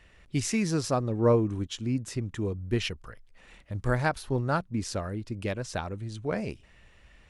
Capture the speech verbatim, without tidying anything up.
He sees us on the road which leads him to a bishopric, and perhaps will not be sorry to get us out of his way.